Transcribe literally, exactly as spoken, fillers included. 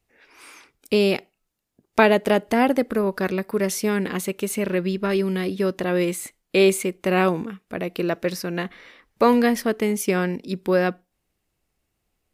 Eh, para tratar de provocar la curación, hace que se reviva una y otra vez ese trauma, para que la persona ponga su atención y pueda